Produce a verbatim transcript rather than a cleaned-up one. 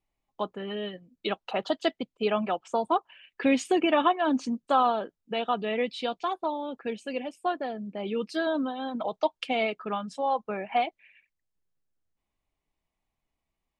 거든. 이렇게 챗지피티 이런 게 없어서 글쓰기를 하면 진짜 내가 뇌를 쥐어짜서 글쓰기를 했어야 되는데 요즘은 어떻게 그런 수업을 해?